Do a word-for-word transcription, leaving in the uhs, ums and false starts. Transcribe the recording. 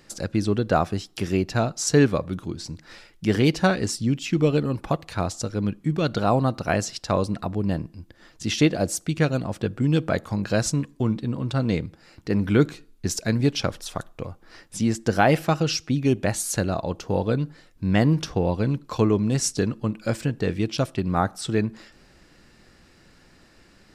In dieser Episode darf ich Greta Silver begrüßen. Greta ist YouTuberin und Podcasterin mit über dreihundertdreißigtausend Abonnenten. Sie steht als Speakerin auf der Bühne bei Kongressen und in Unternehmen. Denn Glück ist ein Wirtschaftsfaktor. Sie ist dreifache Spiegel-Bestseller-Autorin, Mentorin, Kolumnistin und öffnet der Wirtschaft den Markt zu den